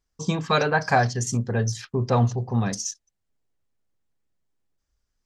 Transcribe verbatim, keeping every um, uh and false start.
pouquinho fora da caixa, assim, para dificultar um pouco mais.